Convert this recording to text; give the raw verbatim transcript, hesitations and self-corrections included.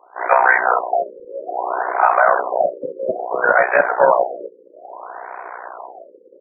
For some reason, um, I was identical.